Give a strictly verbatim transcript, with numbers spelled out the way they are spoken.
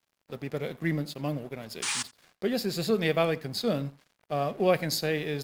there'll be better agreements among organizations. But yes, it's certainly a valid concern. Uh, all I can say is